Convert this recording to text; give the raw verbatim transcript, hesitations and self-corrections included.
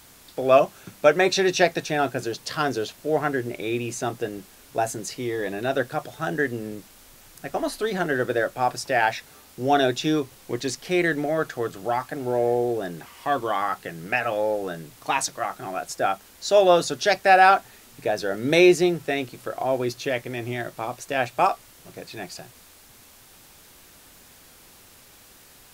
below. But make sure to check the channel because there's tons. There's four hundred eighty something lessons here and another couple hundred and like almost three hundred over there at Papa Stash one oh two, which is catered more towards rock and roll and hard rock and metal and classic rock and all that stuff. Solos, so check that out. You guys are amazing. Thank you for always checking in here at Papa Stash Pop. I'll catch you next time.